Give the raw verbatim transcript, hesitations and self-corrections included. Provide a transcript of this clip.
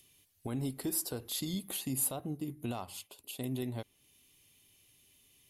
When he kissed her cheek she suddenly blushed, changing her